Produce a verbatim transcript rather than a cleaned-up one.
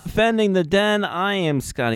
Defending the Den, I am Scotty.